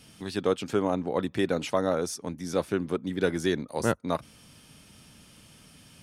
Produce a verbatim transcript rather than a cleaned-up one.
irgendwelche deutschen Filme an, wo Oli P. dann schwanger ist und dieser Film wird nie wieder gesehen. Aus, ja. nach